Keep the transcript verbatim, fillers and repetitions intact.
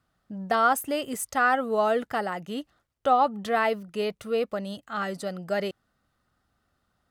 दासले स्टार वर्ल्डका लागि top drive gateway पनि आयोजन गरे।